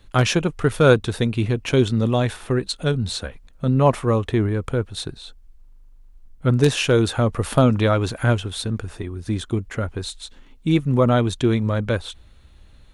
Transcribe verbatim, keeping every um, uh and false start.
I should have preferred to think he had chosen the life for its own sake, and not for ulterior purposes. And this shows how profoundly I was out of sympathy with these good Trappists, even when I was doing my best